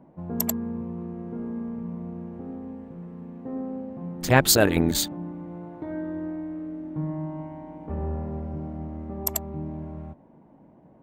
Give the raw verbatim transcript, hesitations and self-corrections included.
Tap settings.